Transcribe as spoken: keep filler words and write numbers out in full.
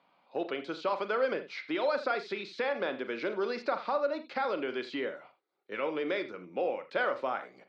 hoping to soften their image. The O S I C Sandman Division released a holiday calendar this year. It only made them more terrifying.